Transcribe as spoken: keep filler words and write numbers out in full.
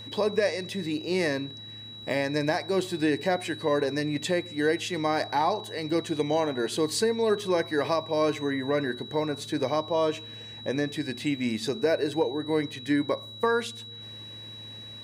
Plug that into the end, and then that goes to the capture card, and then you take your H D M I out and go to the monitor. So it's similar to like your Hauppauge, where you run your components to the Hauppauge and then to the T V. So that is what we're going to do. But first,